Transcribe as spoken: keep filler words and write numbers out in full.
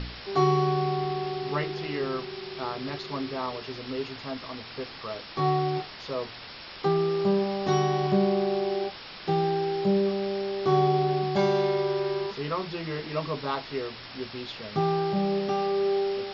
right to your uh, next one down, which is a major tenth on the fifth fret. So so you don't do your you don't go back to your your B string.